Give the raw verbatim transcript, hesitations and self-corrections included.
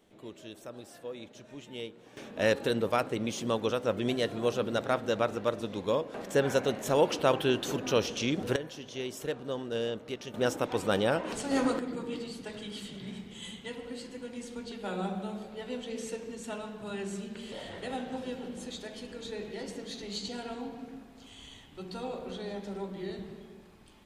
Czy w samych swoich, czy później w Trędowatej, Mistrz i Małgorzata wymieniać by można by naprawdę bardzo, bardzo długo. Chcemy za ten całokształt twórczości wręczyć jej srebrną pieczęć miasta Poznania. Co ja mogę powiedzieć w takiej chwili? Ja w ogóle się tego nie spodziewałam. No, ja wiem, że jest setny salon poezji. Ja wam powiem coś takiego, że ja jestem szczęściarą, bo to, że ja to robię,